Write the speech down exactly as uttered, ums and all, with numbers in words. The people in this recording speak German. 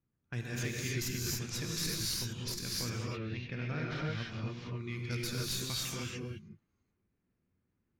Ein effektives Informationssystem ist erforderlich, ein Generalstab von Kommunikationsfachleuten.